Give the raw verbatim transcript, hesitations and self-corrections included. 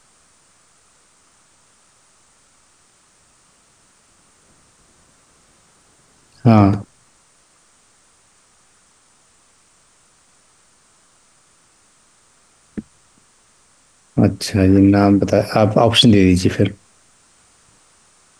हाँ। अच्छा, ये नाम बता, आप ऑप्शन दे दीजिए फिर।